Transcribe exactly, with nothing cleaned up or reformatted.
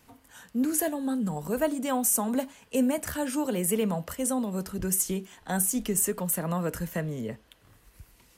Nous allons maintenant revalider ensemble et mettre à jour les éléments présents dans votre dossier ainsi que ceux concernant votre famille.